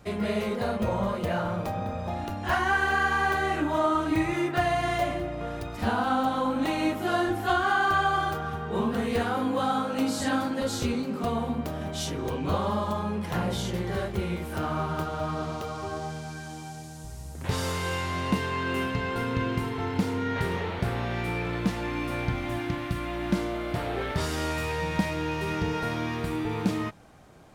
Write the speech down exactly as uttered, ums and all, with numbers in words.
美美的模样，爱我预备，逃离芬芳。我们仰望理想的星空，是我梦开始的地方。